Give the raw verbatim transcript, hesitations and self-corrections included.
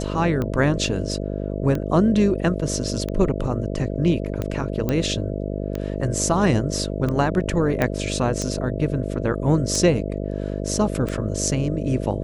entire branches when undue emphasis is put upon the technique of calculation, and science, when laboratory exercises are given for their own sake, suffer from the same evil.